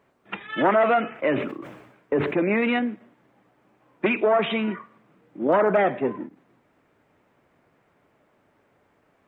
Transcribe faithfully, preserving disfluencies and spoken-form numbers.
One of them is, is communion, feet washing, water baptism.